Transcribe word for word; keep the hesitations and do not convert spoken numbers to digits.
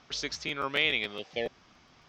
sixteen remaining in the third.